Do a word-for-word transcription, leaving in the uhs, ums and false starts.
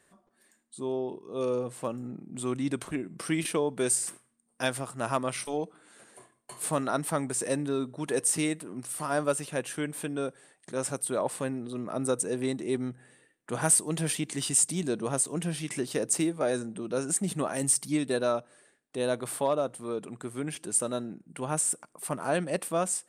So äh, von solide Pre- Pre-Show bis einfach eine Hammer-Show. Von Anfang bis Ende gut erzählt. Und vor allem, was ich halt schön finde, das hast du ja auch vorhin so im Ansatz erwähnt, eben, du hast unterschiedliche Stile, du hast unterschiedliche Erzählweisen. Du, das ist nicht nur ein Stil, der da, der da gefordert wird und gewünscht ist, sondern du hast von allem etwas